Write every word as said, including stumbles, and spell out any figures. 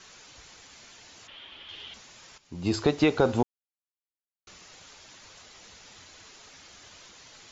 Дискотека двух